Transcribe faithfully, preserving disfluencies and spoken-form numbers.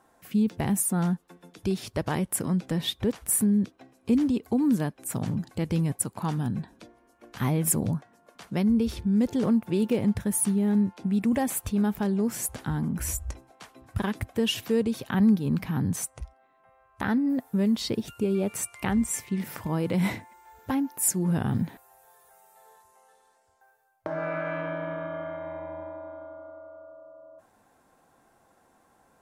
viel besser, dich dabei zu unterstützen, in die Umsetzung der Dinge zu kommen. Also, wenn dich Mittel und Wege interessieren, wie du das Thema Verlustangst praktisch für dich angehen kannst, dann wünsche ich dir jetzt ganz viel Freude beim Zuhören.